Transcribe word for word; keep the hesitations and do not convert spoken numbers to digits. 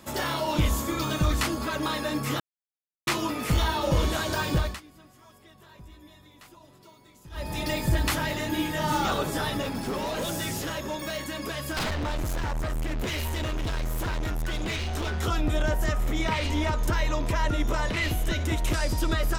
Down. Ich führe durch Fug an meinen Grau. Und allein dank diesem Fluss gedeiht in mir die Sucht. Und ich schreib die nächsten Teile nieder aus einem Kurs. Und ich schreib um Welten besser, wenn mein scharfes Gebiss in den Reichstag ins Genick drückt. Gründe das F B I, die Abteilung Kannibalistik. Ich greif zum Messer.